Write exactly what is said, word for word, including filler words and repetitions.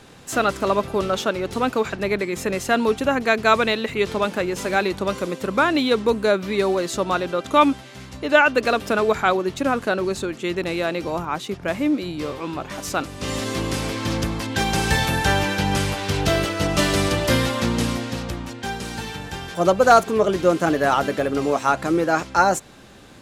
sanadka laba kun shan iyo toban waxaad naga dhageysanaysaan mawjadaha gaagaaban ee lix iyo toban iyo sagaal iyo toban mitirban iyo bogga v o a somali dot com idaacadda galabtana waxaa wada jir halkaan uga soo jeedinaya anigoo ah Caashi Ibraahim iyo Cumar Xasan. qodobada aad ku maqli doontaan idaacadda galabnimo waxaa ka mid ah